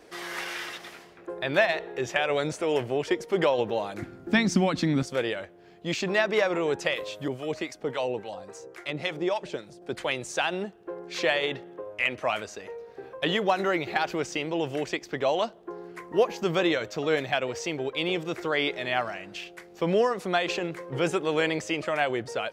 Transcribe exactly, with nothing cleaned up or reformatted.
And that is how to install a Vortex pergola blind. Thanks for watching this video. You should now be able to attach your Vortex pergola blinds and have the options between sun, shade, and privacy. Are you wondering how to assemble a Vortex pergola? Watch the video to learn how to assemble any of the three in our range. For more information, visit the Learning Centre on our website.